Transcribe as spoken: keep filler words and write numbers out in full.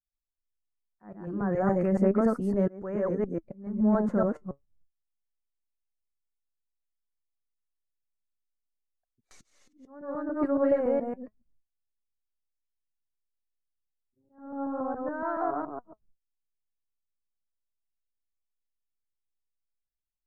Ahí más deja que se cocine, después de tienes mucho. No, no, no quiero ver. No, no.